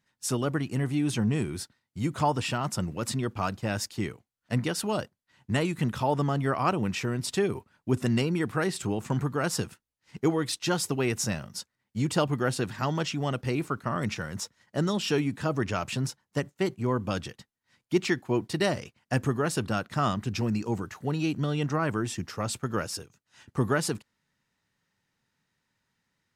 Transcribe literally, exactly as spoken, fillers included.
Celebrity interviews or news, you call the shots on what's in your podcast queue. And guess what? Now you can call them on your auto insurance too with the Name Your Price tool from Progressive. It works just the way it sounds. You tell Progressive how much you want to pay for car insurance, and they'll show you coverage options that fit your budget. Get your quote today at Progressive dot com to join the over twenty-eight million drivers who trust Progressive. Progressive.